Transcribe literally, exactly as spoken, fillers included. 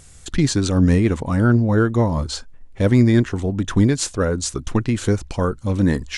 These pieces are made of iron wire gauze, having the interval between its threads the twenty-fifth part of an inch.